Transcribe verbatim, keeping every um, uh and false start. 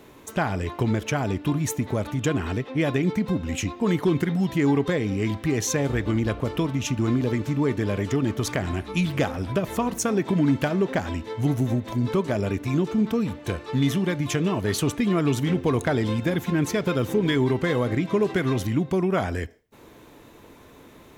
stale, commerciale, turistico, artigianale e ad enti pubblici. Con i contributi europei e il P S R duemilaquattordici duemilaventidue della Regione Toscana, il G A L dà forza alle comunità locali. w w w punto gallaretino punto i t. Misura diciannove. Sostegno allo sviluppo locale leader, finanziata dal Fondo Europeo Agricolo per lo Sviluppo Rurale.